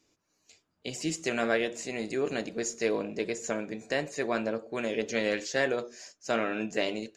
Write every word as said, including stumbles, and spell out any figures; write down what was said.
Esiste una variazione diurna di queste onde, che sono più intense quando alcune regioni del cielo sono nello zenit,